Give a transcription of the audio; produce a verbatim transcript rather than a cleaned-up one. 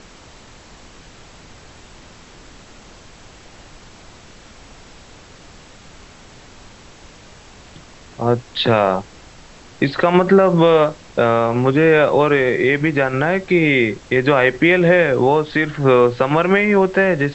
अच्छा, इसका मतलब अ, मुझे और ये भी जानना है कि ये जो आईपीएल है वो सिर्फ समर में ही होता है जैसे